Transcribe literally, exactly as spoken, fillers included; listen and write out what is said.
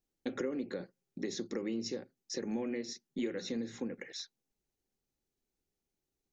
La crónica de su provincia, sermones y oraciones fúnebres.